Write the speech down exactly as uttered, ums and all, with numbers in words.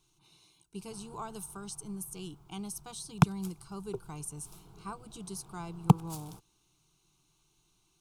Because you are the first in the state, and especially during the COVID crisis, how would you describe your role?